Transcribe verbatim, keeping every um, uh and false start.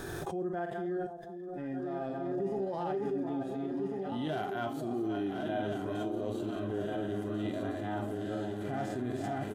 quarterback here, and uh, this is a little high. Yeah, absolutely. That is Russell Wilson under thirty-three and a half passing attack.